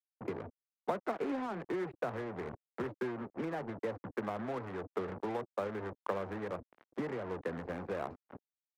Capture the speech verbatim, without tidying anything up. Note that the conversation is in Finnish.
Vaikka ihan yhtä hyvin pystyy minäkin keskittymään muihin juttuihin kuin Lotta Yli-Hukkala Siirros kirjan lukemisen seassa.